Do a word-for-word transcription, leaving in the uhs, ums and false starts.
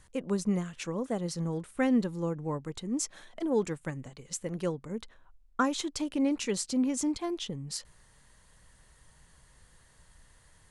It was natural that as an old friend of Lord Warburton's, an older friend, that is, than Gilbert, I should take an interest in his intentions.